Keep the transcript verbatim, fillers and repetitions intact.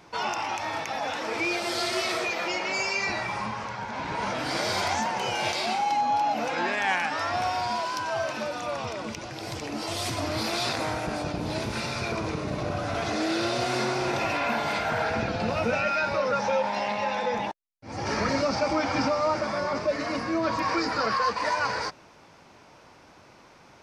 Хотя